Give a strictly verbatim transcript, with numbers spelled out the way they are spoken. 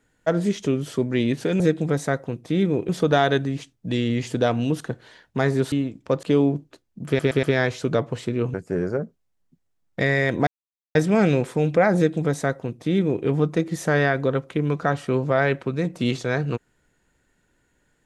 vários estudos sobre isso. Eu não sei conversar contigo. Eu sou da área de, es- de estudar música, mas eu sei- pode que eu venha, venha- venha a estudar posterior. Certeza. É, mas, mas, mano, foi um prazer conversar contigo. Eu vou ter que sair agora porque meu cachorro vai pro dentista, né?